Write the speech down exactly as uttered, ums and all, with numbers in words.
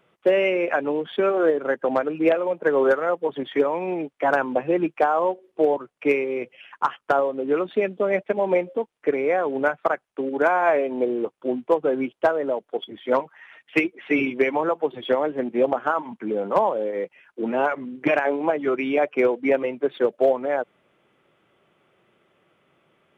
Este anuncio de retomar el diálogo entre gobierno y oposición, caramba, es delicado porque hasta donde yo lo siento en este momento crea una fractura en los puntos de vista de la oposición. Si, si vemos la oposición en el sentido más amplio, ¿no? Eh, una gran mayoría que obviamente se opone a